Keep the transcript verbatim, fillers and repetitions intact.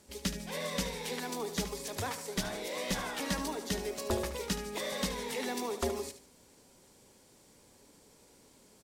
Kila moja musabase, kila moja ni mwanamke, kila moja